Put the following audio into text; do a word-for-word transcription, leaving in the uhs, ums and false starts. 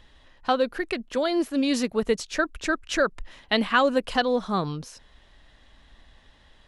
how the cricket joins the music with its chirp, chirp, chirp, and how the kettle hums.